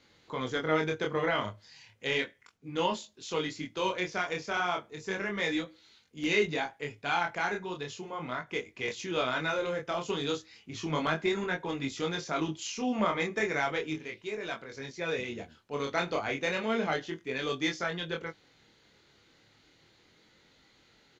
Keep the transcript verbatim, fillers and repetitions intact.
conocí a través de este programa, eh, nos solicitó esa, esa, ese remedio y ella está a cargo de su mamá, que, que es ciudadana de los Estados Unidos, y su mamá tiene una condición de salud sumamente grave y requiere la presencia de ella. Por lo tanto, ahí tenemos el hardship, tiene los diez años de presencia